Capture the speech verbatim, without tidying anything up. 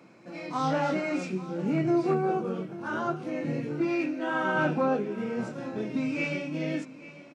All that is in the world, how can it be not what it is when being is?